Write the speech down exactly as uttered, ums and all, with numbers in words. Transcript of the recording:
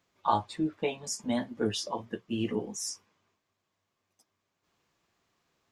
are two famous members of the Beatles.